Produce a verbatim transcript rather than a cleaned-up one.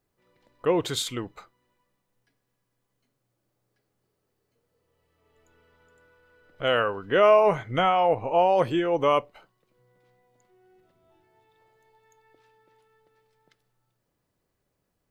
Go to sloop. There we go. Now all healed up.